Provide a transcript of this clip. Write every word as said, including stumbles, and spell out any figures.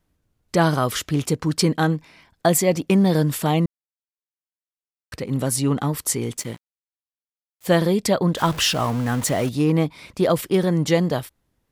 Darauf spielte Putin an, als er die inneren Feinde der Invasion aufzählte. Verräter und Abschaum nannte er jene, die auf ihren Gender